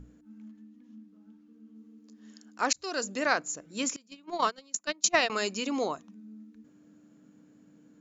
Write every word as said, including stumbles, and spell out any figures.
А что разбираться, если дерьмо, оно нескончаемое дерьмо.